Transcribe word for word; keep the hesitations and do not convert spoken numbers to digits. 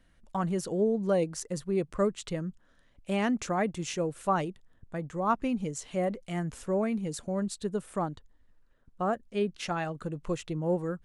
on his old legs as we approached him, and tried to show fight by dropping his head and throwing his horns to the front. But a child could have pushed him over,